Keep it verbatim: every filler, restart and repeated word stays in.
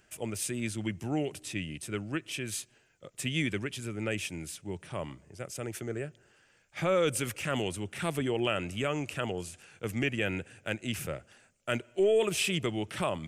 on the seas will be brought to you. To the riches, to you, the riches of the nations will come. Is that sounding familiar? Herds of camels will cover your land, young camels of Midian and Ephah. And all of Sheba will come,